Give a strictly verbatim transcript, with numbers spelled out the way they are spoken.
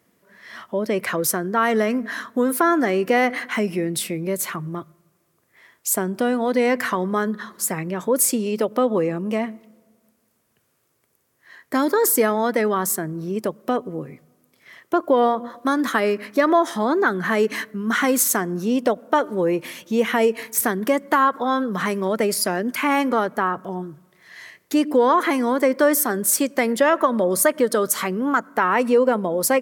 我哋求神帶領，換返嚟嘅係完全嘅沉默。神對我哋嘅求問成日好似已讀不回咁嘅，但好多時候我哋話神已讀不回。不過問題有冇可能係唔係神已讀不回，而係神嘅答案唔係我哋想聽個答案？結果係我哋對神設定咗一個模式，叫做請勿打擾嘅模式，